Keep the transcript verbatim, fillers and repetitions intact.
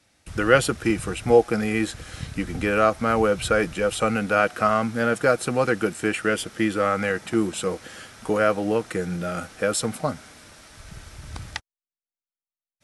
The recipe for smoking these, you can get it off my website, jeff sundin dot com, and I've got some other good fish recipes on there too, so go have a look and uh, have some fun.